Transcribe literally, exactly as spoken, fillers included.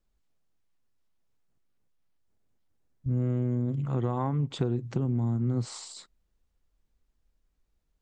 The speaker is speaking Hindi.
हम्म रामचरितमानस।